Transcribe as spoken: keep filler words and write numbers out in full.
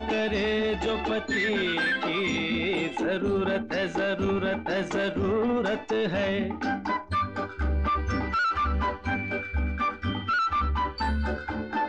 करे जो पति की जरूरत है, जरूरत है, जरूरत है।